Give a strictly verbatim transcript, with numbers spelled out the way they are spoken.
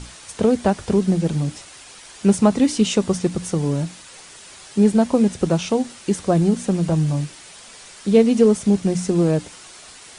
Строй так трудно вернуть. Насмотрюсь еще после поцелуя. Незнакомец подошел и склонился надо мной. Я видела смутный силуэт,